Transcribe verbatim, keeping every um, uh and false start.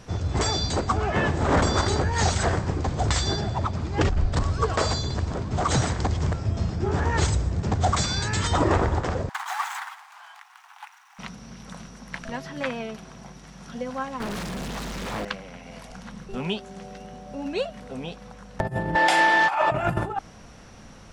แล้วทะเลเขาเรียกว่าอะไรทะเลอุมิอุมิอุมิ